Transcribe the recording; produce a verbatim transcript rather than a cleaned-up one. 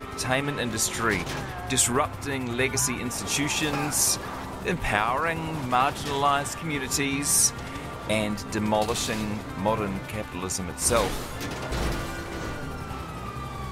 entertainment industry, disrupting legacy institutions, empowering marginalised communities, and demolishing modern capitalism itself.